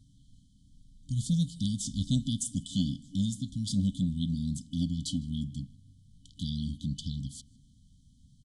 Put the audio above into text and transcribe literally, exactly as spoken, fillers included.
But I feel like that's, I think that's the key. Is the person who can read minds able to read the game, who can tell the